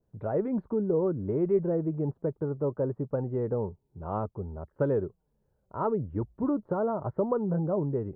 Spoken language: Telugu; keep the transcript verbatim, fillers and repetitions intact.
డ్రైవింగ్ స్కూల్లో లేడీ డ్రైవింగ్ ఇన్స్ట్రక్టర్తో కలిసి పనిచేయడం నాకు నచ్చలేదు. ఆమె ఎప్పుడూ చాలా అసంబంధంగా ఉండేది.